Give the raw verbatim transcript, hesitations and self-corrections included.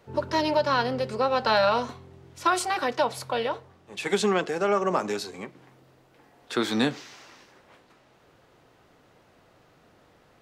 폭탄인 거 다 아는데 누가 받아요? 서울 시내 갈 데 없을걸요? 최 교수님한테 해달라 그러면 안 돼요, 선생님? 최 교수님?